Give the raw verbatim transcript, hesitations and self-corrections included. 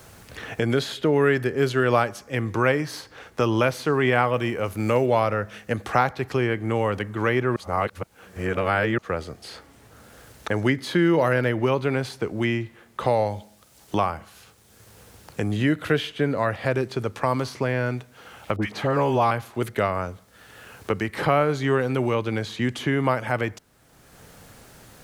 In this story, the Israelites embrace the lesser reality of no water and practically ignore the greater presence. And we too are in a wilderness that we call life. And you, Christian, are headed to the promised land of eternal life with God. But because you are in the wilderness, you too might have a